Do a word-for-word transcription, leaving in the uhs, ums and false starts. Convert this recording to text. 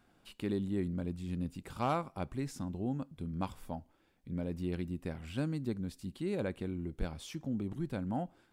qu'elle est liée à une maladie génétique rare appelée syndrome de Marfan, une maladie héréditaire jamais diagnostiquée à laquelle le père a succombé brutalement